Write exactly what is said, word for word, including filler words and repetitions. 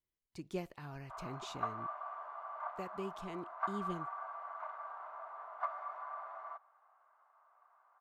to get our attention, that they can even